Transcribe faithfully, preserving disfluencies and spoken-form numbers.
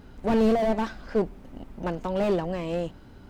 วันนี้เลยได้ปะคือมันต้องเล่นแล้วไง